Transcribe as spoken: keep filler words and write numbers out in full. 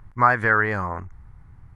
My very own.